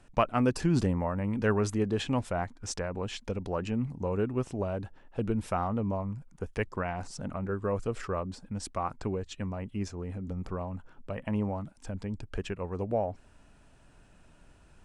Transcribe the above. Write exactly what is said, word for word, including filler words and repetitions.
But on the Tuesday morning, there was the additional fact established that a bludgeon loaded with lead had been found among the thick grass and undergrowth of shrubs in a spot to which it might easily have been thrown by anyone attempting to pitch it over the wall.